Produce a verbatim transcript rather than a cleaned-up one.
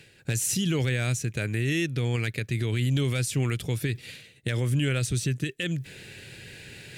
Six lauréats cette année. Dans la catégorie Innovation, le trophée est revenu à la société M.